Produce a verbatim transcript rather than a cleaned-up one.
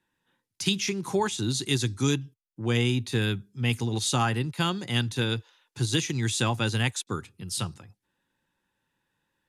Teaching courses is a good way to make a little side income and to position yourself as an expert in something.